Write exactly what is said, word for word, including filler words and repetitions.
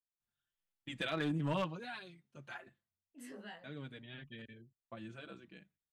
Literal, ni modo, pues ya, total. Total. Algo me tenía que fallecer, así que